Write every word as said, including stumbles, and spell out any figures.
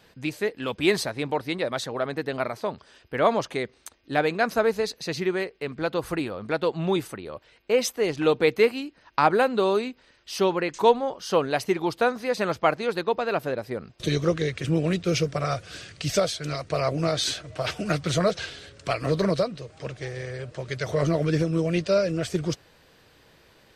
dice, lo piensa cien por ciento y además seguramente tenga razón. Pero vamos, que la venganza a veces se sirve en plato frío, en plato muy frío. Este es Lopetegui hablando hoy sobre cómo son las circunstancias en los partidos de Copa de la Federación. Yo creo que, que es muy bonito eso para, quizás, para algunas, para algunas personas, para nosotros no tanto, porque, porque te juegas una competición muy bonita en unas circunstancias.